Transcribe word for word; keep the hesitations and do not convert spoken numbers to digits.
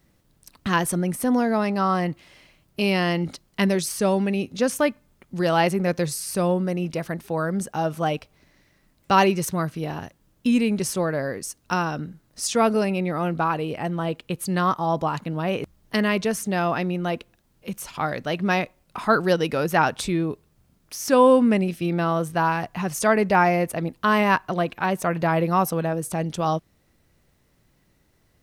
has something similar going on. And, and there's so many, just like realizing that there's so many different forms of like body dysmorphia, eating disorders, um, struggling in your own body. And like, it's not all black and white. And I just know, I mean, like, it's hard. Like my heart really goes out to so many females that have started diets. I mean, I like, I started dieting also when I was ten, twelve.